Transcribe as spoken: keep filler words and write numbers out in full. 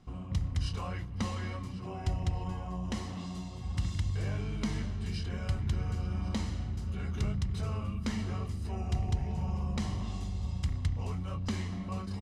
steigt neu empor. Erlebt die Stärke der Götter wieder vor. Unabdingbar